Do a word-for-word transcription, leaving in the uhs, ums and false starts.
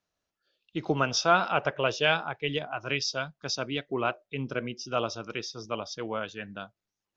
I començà a teclejar aquella adreça que s'havia colat entremig de les adreces de la seua agenda.